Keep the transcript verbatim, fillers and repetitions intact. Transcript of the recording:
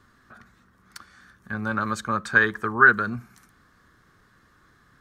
And then I'm just going to take the ribbon